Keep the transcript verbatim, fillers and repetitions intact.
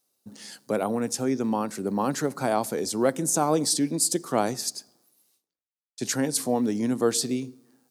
But I want to tell you the mantra. The mantra of Chi Alpha is reconciling students to Christ to transform the university